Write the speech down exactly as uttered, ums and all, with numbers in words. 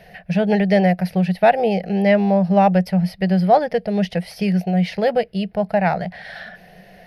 Жодна людина, яка служить в армії, не могла би цього собі дозволити, тому що всіх знайшли би і покарали.